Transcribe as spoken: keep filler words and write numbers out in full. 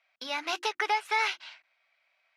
やめてください。